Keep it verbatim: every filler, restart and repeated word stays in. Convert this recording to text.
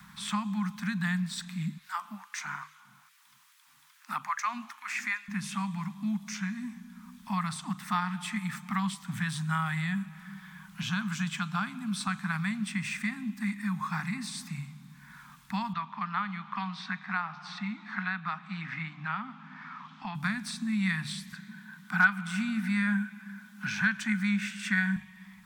Sobór Trydencki naucza. Na początku Święty Sobór uczy oraz otwarcie i wprost wyznaje, że w życiodajnym sakramencie Świętej Eucharystii po dokonaniu konsekracji chleba i wina obecny jest prawdziwie, rzeczywiście